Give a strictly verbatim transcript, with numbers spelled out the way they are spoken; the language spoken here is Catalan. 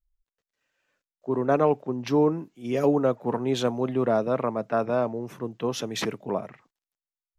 Coronant el conjunt hi ha una cornisa motllurada rematada amb un frontó semicircular.